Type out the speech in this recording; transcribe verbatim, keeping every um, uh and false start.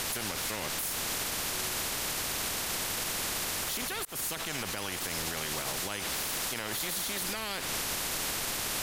Similar thoughts. She does the suck in the belly thing really well. Like, you know, she's she's not